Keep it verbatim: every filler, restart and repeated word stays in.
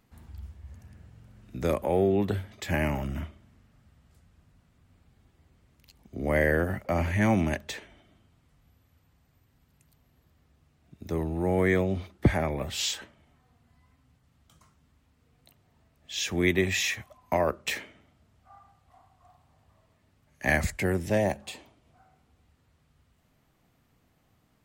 The Old Town. Wear a helmet. The Royal Palace. Swedish art. After that.